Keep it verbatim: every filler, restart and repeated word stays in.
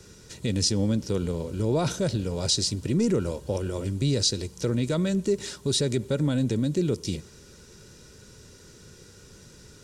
En ese momento lo, lo bajas, lo haces imprimir o lo, o lo envías electrónicamente, o sea que permanentemente lo tienes.